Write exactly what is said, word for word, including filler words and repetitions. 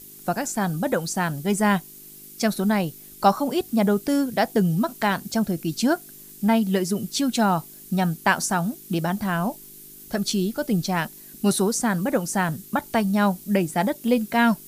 và các sàn bất động sản gây ra. Trong số này, có không ít nhà đầu tư đã từng mắc cạn trong thời kỳ trước, nay lợi dụng chiêu trò nhằm tạo sóng để bán tháo. Thậm chí có tình trạng một số sàn bất động sản bắt tay nhau đẩy giá đất lên cao